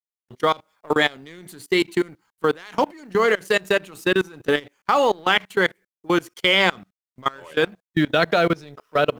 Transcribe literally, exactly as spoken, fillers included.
drop around noon, so stay tuned for that. Hope you enjoyed our Sens Central Citizen today. How electric was Cam, Martian? Dude, that guy was incredible.